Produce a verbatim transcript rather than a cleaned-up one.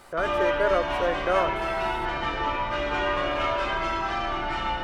Can't take her upside down.